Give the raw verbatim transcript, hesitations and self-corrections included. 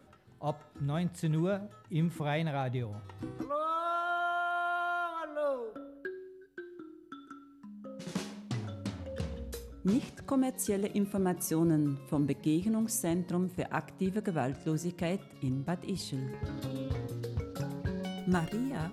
Ab neunzehn Uhr im Freien Radio. Hallo, hallo. Nicht kommerzielle Informationen vom Begegnungszentrum für aktive Gewaltlosigkeit in Bad Ischl. Maria